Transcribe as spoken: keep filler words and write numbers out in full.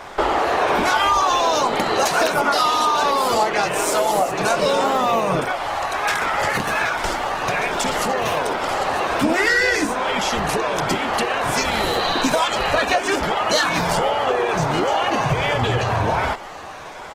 No! Let's go! Oh, I got so upset. Back to throw. Please! Celebration throw deep downfield. He got it. I catch it. Yeah.